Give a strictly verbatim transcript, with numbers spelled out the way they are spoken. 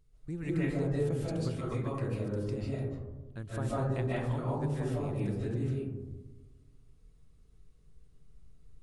We regard the first for the immortality of the dead, and find them ever on the family of the living.